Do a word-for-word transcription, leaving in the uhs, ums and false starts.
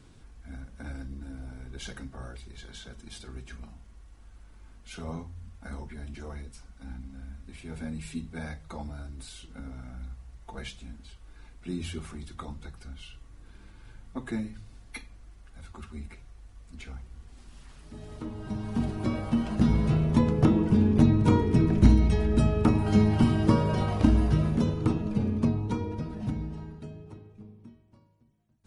Uh, and uh, the second part is, as said, is the ritual. So I hope you enjoy it, and uh, if you have any feedback, comments, uh, questions, please feel free to contact us. Okay, have a good week. Enjoy.